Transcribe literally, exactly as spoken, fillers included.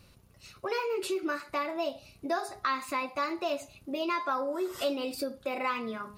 Unas noches más tarde, dos asaltantes ven a Paul en el subterráneo.